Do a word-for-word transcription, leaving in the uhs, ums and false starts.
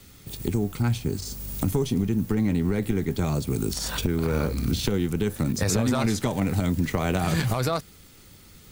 It all clashes. Unfortunately, we didn't bring any regular guitars with us to uh, show you the difference. Yes, but anyone who's got one at home can try it out. I was asked